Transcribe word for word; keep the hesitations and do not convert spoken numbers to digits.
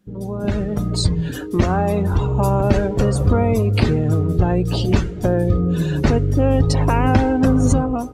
Words, my heart is breaking like you heard, but the time is up.